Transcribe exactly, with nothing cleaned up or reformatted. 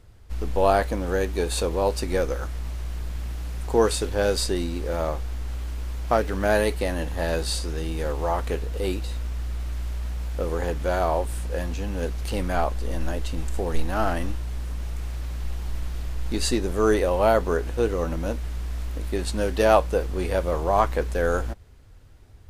the black and the red go so well together. Of course, it has the uh, Hydra-Matic, and it has the uh, Rocket eight overhead valve engine that came out in nineteen forty-nine. You see the very elaborate hood ornament. It gives no doubt that we have a rocket there.